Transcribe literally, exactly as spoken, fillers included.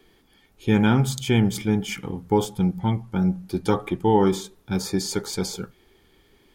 He announced James Lynch of Boston punk band The Ducky Boys as his successor.